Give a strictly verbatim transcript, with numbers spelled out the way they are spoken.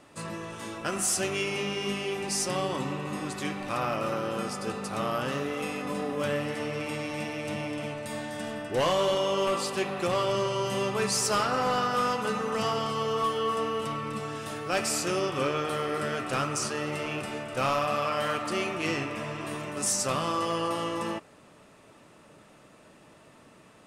and singing songs to pass the time away. Watch the Galway salmon run, like silver dancing, darting in the sun.